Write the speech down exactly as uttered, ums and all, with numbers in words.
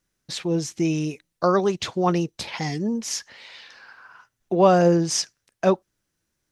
this was the early twenty tens, was